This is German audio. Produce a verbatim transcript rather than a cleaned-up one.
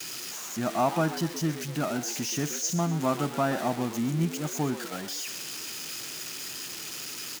Er arbeitete wieder als Geschäftsmann, war dabei aber wenig erfolgreich.